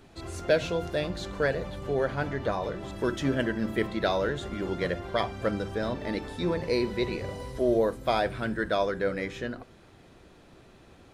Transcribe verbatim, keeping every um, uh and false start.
Special thanks credit for one hundred dollars. For two hundred fifty dollars, you will get a prop from the film and a Q and A video. For five hundred dollar donation,